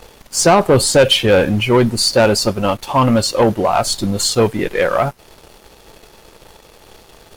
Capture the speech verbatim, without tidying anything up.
South Ossetia enjoyed the status of an autonomous oblast in the Soviet era.